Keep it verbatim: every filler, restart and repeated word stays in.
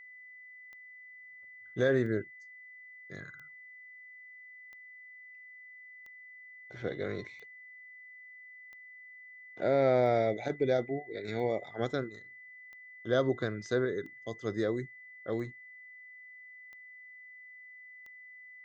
لاري بيرد. يعني اتفاق جميل. أه بحب لعبه، يعني هو عامة يعني لعبه كان سابق الفترة دي أوي أوي.